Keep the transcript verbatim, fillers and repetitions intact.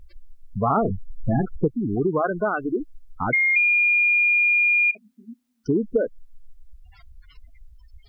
Wow, tax கட்டி ஒரு வாரம் தான் ஆகுது. சூப்பர்.